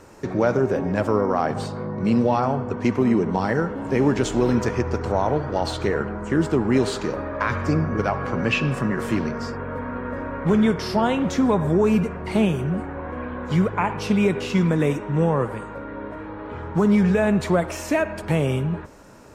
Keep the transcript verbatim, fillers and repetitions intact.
Weather that never arrives. Meanwhile, the people you admire, they were just willing to hit the throttle while scared. Here's the real skill: acting without permission from your feelings. When you're trying to avoid pain, you actually accumulate more of it. When you learn to accept pain,